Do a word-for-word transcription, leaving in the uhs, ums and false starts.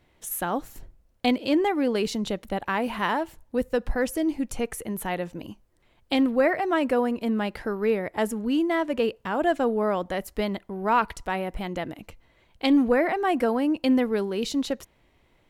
self and in the relationship that I have with the person who ticks inside of me. And where am I going in my career as we navigate out of a world that's been rocked by a pandemic? And where am I going in the relationships